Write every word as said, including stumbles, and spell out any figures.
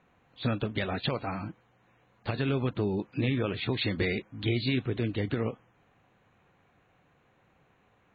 そのとびらちょうた、たじろぶとねよるしょうしんべ、げじぶとんげぎろ。